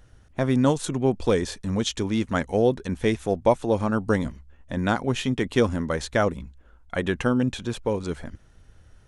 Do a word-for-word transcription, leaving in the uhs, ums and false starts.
Having no suitable place in which to leave my old and faithful buffalo hunter Brigham, and not wishing to kill him by scouting, I determined to dispose of him.